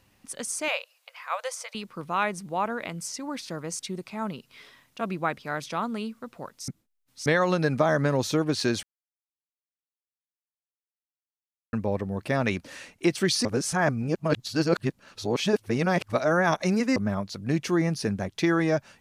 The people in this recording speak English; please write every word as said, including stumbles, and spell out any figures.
a say in how the city provides water and sewer service to the county. W Y P R's John Lee reports. Maryland Environmental Services in Baltimore County. It's received amounts of nutrients and bacteria